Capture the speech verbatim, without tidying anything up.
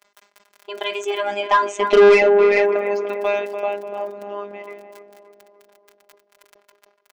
Импровизированные танцы трое выступают в одном номере.